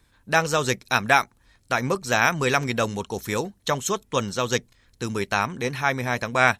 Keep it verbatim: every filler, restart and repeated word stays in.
đang giao dịch ảm đạm tại mức giá mười lăm nghìn đồng một cổ phiếu trong suốt tuần giao dịch từ mười tám đến hai mươi hai tháng ba.